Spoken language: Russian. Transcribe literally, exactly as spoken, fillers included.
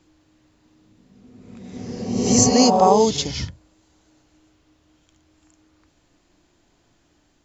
пизды получишь